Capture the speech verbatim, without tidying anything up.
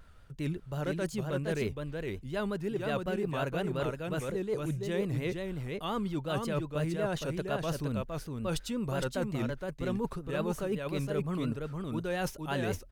भारताची बंदरे बंदरे यामधील व्यापारी मार्गांवर बसलेले उज्जैन हे आम युगाच्या पहिल्या शतकापासून पश्चिम भारतातील प्रमुख व्यावसायिक केंद्र म्हणून उदयास आले.